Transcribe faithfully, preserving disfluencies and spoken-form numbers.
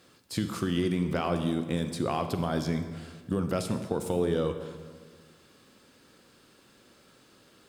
to creating value and to optimizing your investment portfolio